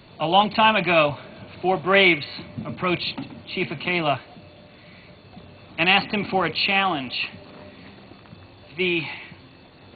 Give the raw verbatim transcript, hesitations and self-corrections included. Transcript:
A long time ago, four braves approached Chief Akela and asked him for a challenge. The